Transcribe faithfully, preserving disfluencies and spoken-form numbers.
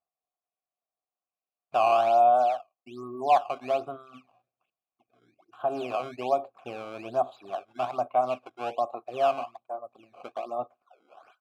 فالواحد لازم يخلي عنده وقت لنفسه، يعني مهما كانت ضغوطات الحياة، مهما كانت الانشغالات